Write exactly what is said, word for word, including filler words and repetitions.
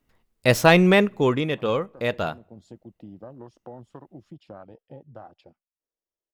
assignment coordinator এটা